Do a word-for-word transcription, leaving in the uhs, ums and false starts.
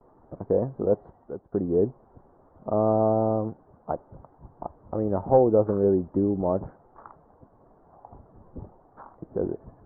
Okay, so that's that's pretty good. Um, I I mean a hoe doesn't really do much. It does it.